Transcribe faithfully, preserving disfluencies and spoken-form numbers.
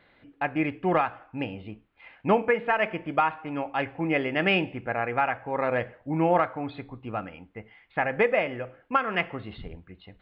addirittura mesi. Non pensare che ti bastino alcuni allenamenti per arrivare a correre un'ora consecutivamente. Sarebbe bello, ma non è così semplice.